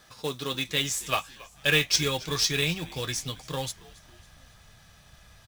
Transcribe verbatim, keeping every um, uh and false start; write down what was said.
Od roditeljstva. Reč je o proširenju korisnog prostora.